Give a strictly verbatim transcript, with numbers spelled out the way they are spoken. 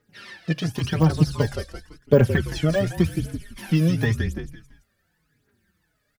Deci este ceva suspect. Perfecțiunea este finită.